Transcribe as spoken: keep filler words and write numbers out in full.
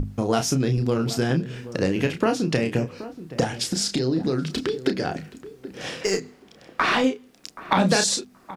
The lesson that he learns then, and then you get to present day and go, that's the skill he learns to beat the guy. It, I, I'm that's.